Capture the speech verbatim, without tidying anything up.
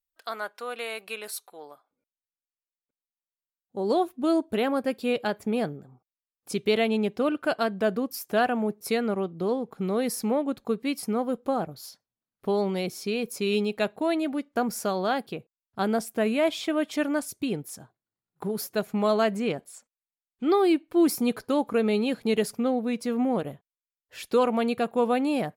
Анатолия Гелескула. Улов был прямо-таки отменным. Теперь они не только отдадут старому тенору долг, но и смогут купить новый парус. Полные сети и не какой-нибудь там салаки, а настоящего черноспинца. Густав молодец. Ну и пусть никто, кроме них, не рискнул выйти в море. Шторма никакого нет,